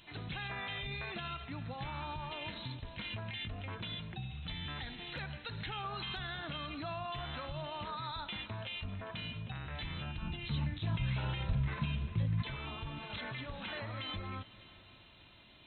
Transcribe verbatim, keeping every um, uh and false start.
the paint off your walls and flip the clothes down on your door. Check your hate at the door. Check your hate.